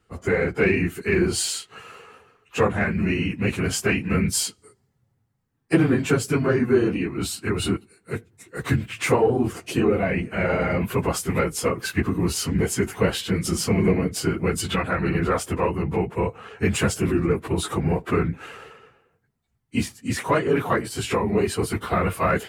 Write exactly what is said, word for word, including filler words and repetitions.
There, Dave is John Henry making a statement in an interesting way. Really, it was it was a, a, a controlled Q and A um, for Boston Red Sox. People submitted questions, and some of them went to went to John Henry, and he was asked about them. But, but interestingly, Liverpool's come up, and he's he's quite in a quite a strong way, sort of clarified